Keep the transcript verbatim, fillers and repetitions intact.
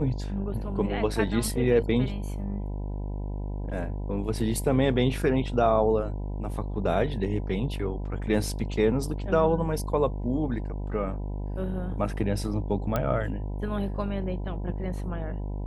muito. Não gostou muito. Como é, você disse, um é bem. Né? É, como você disse, também é bem diferente da aula na faculdade, de repente, ou para crianças pequenas, do que uhum. dar aula numa escola pública para uhum. umas crianças um pouco maior, né? Você não recomenda, então, para criança maior?